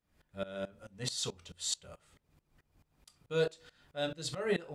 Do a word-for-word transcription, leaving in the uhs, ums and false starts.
uh, and this sort of stuff. But um, there's very little